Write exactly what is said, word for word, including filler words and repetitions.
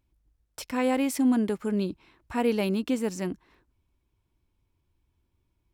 थिखायारि सोमोन्दोफोरनि फारिलाइनि गेजेरजों